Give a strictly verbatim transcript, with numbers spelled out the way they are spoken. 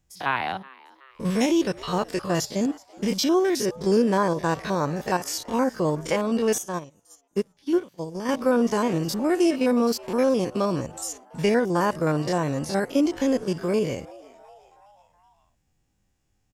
style. Ready to pop the question? The jewelers at Blue Nile dot com have got sparkle down to a science, with beautiful lab-grown diamonds worthy of your most brilliant moments. Their lab-grown diamonds are independently graded,